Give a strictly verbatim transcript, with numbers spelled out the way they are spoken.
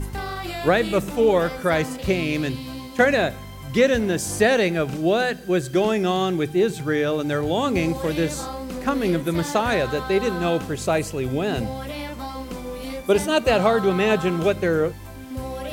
right before Christ came and trying to get in the setting of what was going on with Israel and their longing for this coming of the Messiah that they didn't know precisely when. But it's not that hard to imagine what their